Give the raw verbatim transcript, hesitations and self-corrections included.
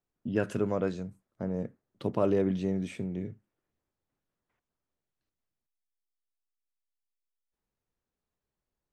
yatırım aracın? Hani toparlayabileceğini düşündüğü.